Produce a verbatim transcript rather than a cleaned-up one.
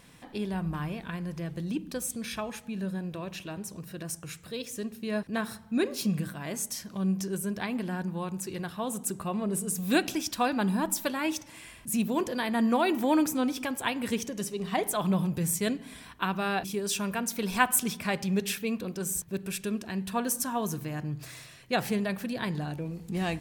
Ela May, eine der beliebtesten Schauspielerinnen Deutschlands. Und für das Gespräch sind wir nach München gereist und sind eingeladen worden, zu ihr nach Hause zu kommen. Und es ist wirklich toll, man hört es vielleicht. Sie wohnt in einer neuen Wohnung, ist noch nicht ganz eingerichtet, deswegen hallt es auch noch ein bisschen. Aber hier ist schon ganz viel Herzlichkeit, die mitschwingt und es wird bestimmt ein tolles Zuhause werden. Ja, vielen Dank für die Einladung. Ja,